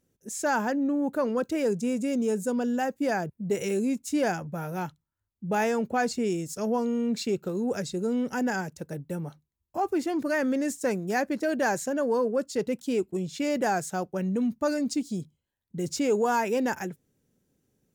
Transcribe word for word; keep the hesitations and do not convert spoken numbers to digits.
sa hannu kan wata yarjejeniyar zaman lafiya da Eritrea bara, bayan kwashe tsawon shekaru ashirin ana takaddama. Ofishin Firayim Ministan ya fitar da sanarwar wacce take ƙunshe da saƙonnin farin ciki da cewa yana alfahari